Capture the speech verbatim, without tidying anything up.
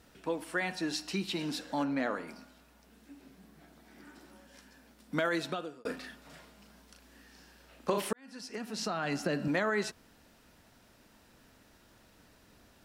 Pope Francis' teachings on Mary. Mary's motherhood. Pope Francis emphasized that Mary's